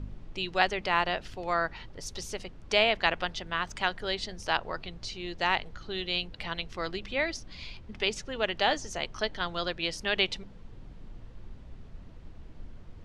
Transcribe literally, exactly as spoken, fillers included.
the weather data for the specific day. I've got a bunch of math calculations that work into that, including accounting for leap years. And basically what it does is I click on will there be a snow day tomorrow.